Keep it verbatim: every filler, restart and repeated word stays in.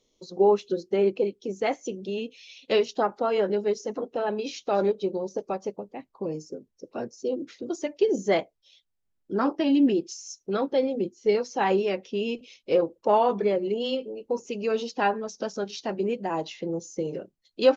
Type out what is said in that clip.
os gostos dele, que ele quiser seguir, eu estou apoiando. Eu vejo sempre pela minha história, eu digo, você pode ser qualquer coisa, você pode ser o que você quiser. Não tem limites, não tem limites. Se eu sair aqui, eu pobre ali, e conseguir hoje estar numa situação de estabilidade financeira. E eu